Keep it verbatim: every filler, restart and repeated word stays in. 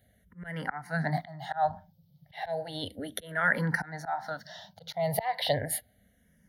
money off of and, and how how we, we gain our income is off of the transactions